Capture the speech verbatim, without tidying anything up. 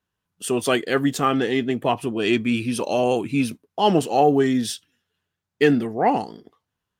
So it's like every time that anything pops up with A B, he's all he's almost always in the wrong.